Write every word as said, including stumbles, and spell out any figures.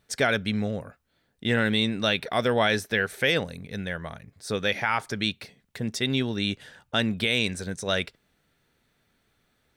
It's got to be more. You know what I mean? Like, otherwise they're failing in their mind. So they have to be c- continually on gains. And it's like,